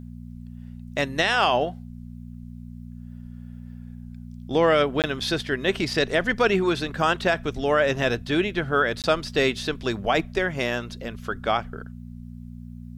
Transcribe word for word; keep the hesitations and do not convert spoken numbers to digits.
And now, Laura Wyndham's sister Nikki said everybody who was in contact with Laura and had a duty to her at some stage simply wiped their hands and forgot her.